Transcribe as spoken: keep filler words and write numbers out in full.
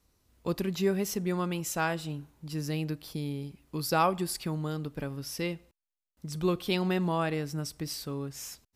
Outro dia eu recebi uma mensagem dizendo que os áudios que eu mando para você desbloqueiam memórias nas pessoas.